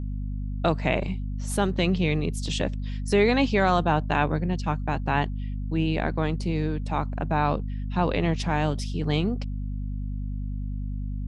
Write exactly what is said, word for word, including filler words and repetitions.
okay, something here needs to shift. So you're going to hear all about that. We're going to talk about that. We are going to talk about how inner child healing